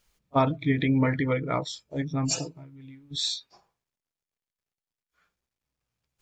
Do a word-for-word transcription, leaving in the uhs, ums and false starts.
or creating multiple graphs. For example, I will use